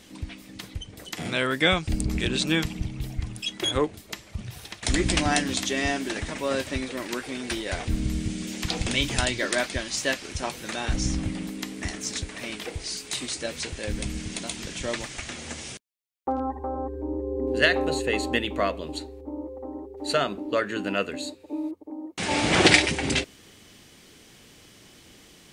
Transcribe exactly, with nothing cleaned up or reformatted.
And there we go. Good as new. I hope. The reefing line was jammed, and a couple other things weren't working. The uh, main halyard got wrapped around a step at the top of the mast. Man, it's such a pain. There's two steps up there, but nothing but trouble. Zach must face many problems, some larger than others.